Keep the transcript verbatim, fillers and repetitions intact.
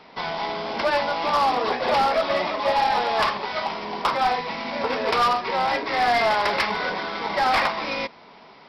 When the ball is coming again, gotta keep it off again. Gotta keep